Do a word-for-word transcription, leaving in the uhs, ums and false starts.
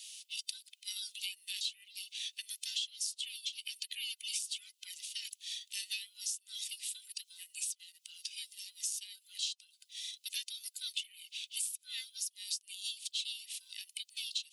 He talked boldly and naturally, and Natasha was strangely and agreeably struck by the fact that there was nothing formidable in this man about whom there was so much talk, but that on the contrary, his smile was most naive, cheerful, and good-natured.